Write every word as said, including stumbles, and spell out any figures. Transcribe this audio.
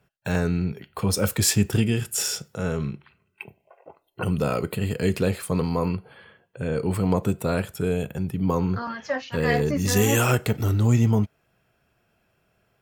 En ik was even getriggerd, um, omdat we kregen uitleg van een man uh, over mattetaarten. En die man, oh, uh, die zei, ja, ik heb nog nooit iemand